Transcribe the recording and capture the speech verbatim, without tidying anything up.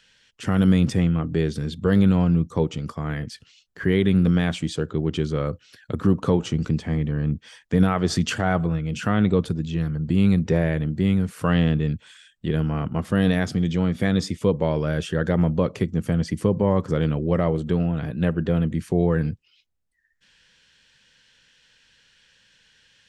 trying to maintain my business, bringing on new coaching clients, creating the Mastery Circle, which is a, a group coaching container, and then obviously traveling and trying to go to the gym and being a dad and being a friend. And, you know, my, my friend asked me to join fantasy football last year. I got my butt kicked in fantasy football because I didn't know what I was doing. I had never done it before. And